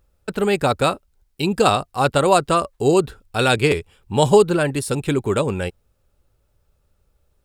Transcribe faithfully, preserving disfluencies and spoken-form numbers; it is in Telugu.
మాత్రమే కాక ఇంకా ఆ తర్వాత ఓధ్ అలాగే మహోధ్ లాంటి సంఖ్యలు కూడా ఉన్నాయి.